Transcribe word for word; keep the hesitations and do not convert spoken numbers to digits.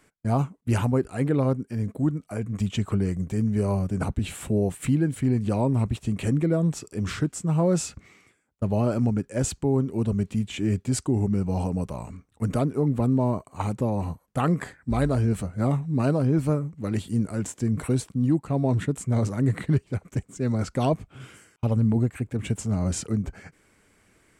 Ja, wir haben heute eingeladen einen guten alten D J-Kollegen, den wir, den habe ich vor vielen, vielen Jahren, habe ich den kennengelernt im Schützenhaus. Da war er immer mit S-Bone oder mit D J Disco Hummel war er immer da. Und dann irgendwann mal hat er, dank meiner Hilfe, ja, meiner Hilfe, weil ich ihn als den größten Newcomer im Schützenhaus angekündigt habe, den es jemals gab, hat er eine Mucke gekriegt im Schützenhaus. Und